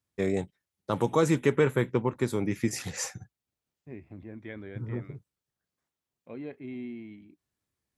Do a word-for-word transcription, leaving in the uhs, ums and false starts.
Qué bien. Tampoco decir que perfecto porque son difíciles. Sí, yo entiendo, yo entiendo. Oye, y